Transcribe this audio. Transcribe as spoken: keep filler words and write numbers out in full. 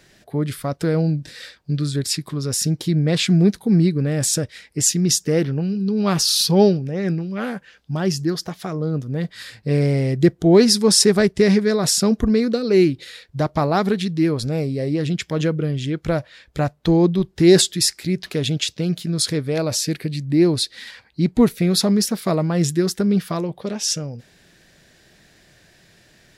De fato é um, um dos versículos assim que mexe muito comigo, né? Essa, esse mistério, não, não há som, né? Não há, mas Deus está falando, né? É, depois você vai ter a revelação por meio da lei, da palavra de Deus, né? E aí a gente pode abranger para para todo o texto escrito que a gente tem que nos revela acerca de Deus. E por fim o salmista fala, mas Deus também fala ao coração.